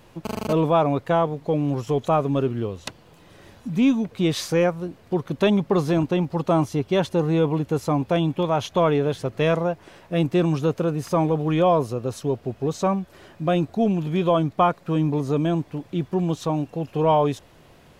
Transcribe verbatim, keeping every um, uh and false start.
a levaram a cabo com um resultado maravilhoso. Digo que excede porque tenho presente a importância que esta reabilitação tem em toda a história desta terra, em termos da tradição laboriosa da sua população, bem como devido ao impacto, embelezamento e promoção cultural e